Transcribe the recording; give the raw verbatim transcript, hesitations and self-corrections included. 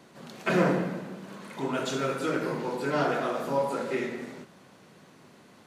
con un'accelerazione proporzionale alla forza che